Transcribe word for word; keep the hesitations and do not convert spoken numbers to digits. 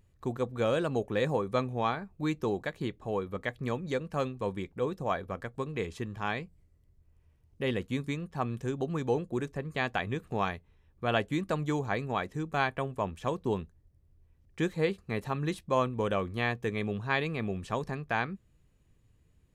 Cuộc gặp gỡ là một lễ hội văn hóa, quy tụ các hiệp hội và các nhóm dấn thân vào việc đối thoại và các vấn đề sinh thái. Đây là chuyến viếng thăm thứ bốn mươi bốn của Đức Thánh Cha tại nước ngoài và là chuyến tông du hải ngoại thứ ba trong vòng sáu tuần. Trước hết, Ngài thăm Lisbon, Bồ Đào Nha từ ngày mùng hai đến ngày mùng sáu tháng tám.